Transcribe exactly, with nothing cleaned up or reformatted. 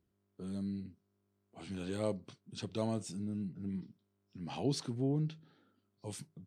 Ähm, hab ich mir gedacht, ja, ich habe damals in einem, in, einem, in einem Haus gewohnt, auf